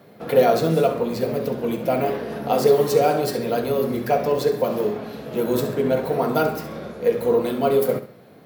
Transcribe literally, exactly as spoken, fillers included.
Creación de la Policía Metropolitana hace once años, en el año dos mil catorce, cuando llegó su primer comandante, el coronel Mario Fernández.